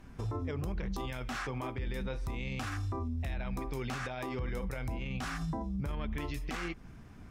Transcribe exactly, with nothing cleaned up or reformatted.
Eu nunca tinha visto uma beleza assim. Era muito linda e olhou pra mim. Não acreditei.